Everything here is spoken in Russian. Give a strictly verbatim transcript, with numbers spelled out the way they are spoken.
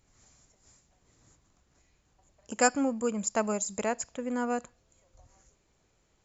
и как мы будем с тобой разбираться кто виноват